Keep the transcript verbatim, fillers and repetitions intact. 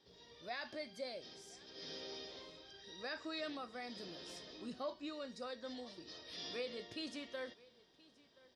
Rapid Days, Requiem of Randomness. We hope you enjoyed the movie. Rated P G thirteen.